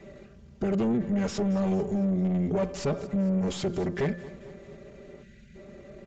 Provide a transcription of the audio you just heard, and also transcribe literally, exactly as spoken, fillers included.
Perdón, me ha sonado un WhatsApp, no sé por qué.